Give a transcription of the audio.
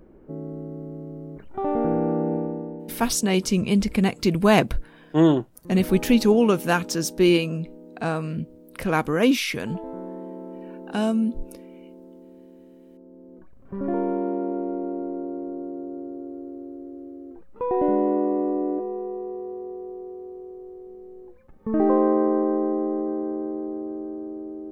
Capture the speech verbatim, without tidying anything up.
Fascinating interconnected web. Mm. And if we treat all of that as being um, collaboration, um,